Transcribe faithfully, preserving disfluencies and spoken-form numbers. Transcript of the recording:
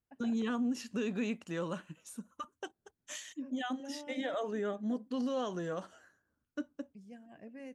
Yanlış duygu yüklüyorlar sana. Yanlış şeyi Ya alıyor, mutluluğu alıyor. Ya, evet.